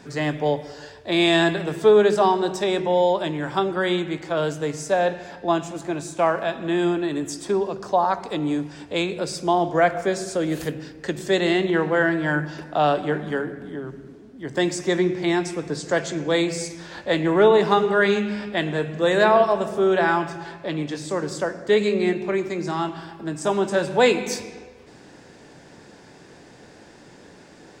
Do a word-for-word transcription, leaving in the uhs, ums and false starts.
example, and the food is on the table and you're hungry because they said lunch was going to start at noon and it's two o'clock and you ate a small breakfast so you could, could fit in. You're wearing your, uh, your, your, your, your Thanksgiving pants with the stretchy waist and you're really hungry and they lay out all the food out and you just sort of start digging in, putting things on, and then someone says, wait.